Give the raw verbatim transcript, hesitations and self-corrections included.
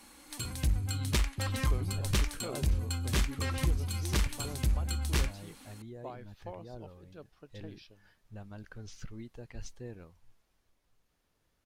By force of interpretation. La malkonstruita kastelo.